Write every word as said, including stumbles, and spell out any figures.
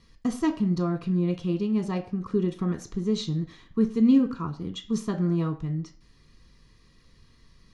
A second door communicating, as I concluded from its position, with the new cottage was suddenly opened.